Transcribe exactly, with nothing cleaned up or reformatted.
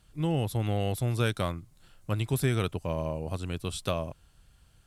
のその存在感、まあ、ニコ・セーガルとかをはじめとした